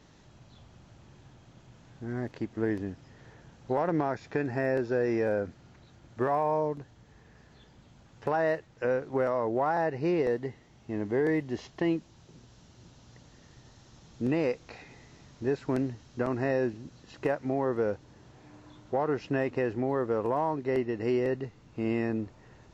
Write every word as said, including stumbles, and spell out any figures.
I keep losing. Water moccasin has a uh, broad, flat, uh, well, a wide head and a very distinct neck. This one don't have, it's got more of a, water snake has more of an elongated head and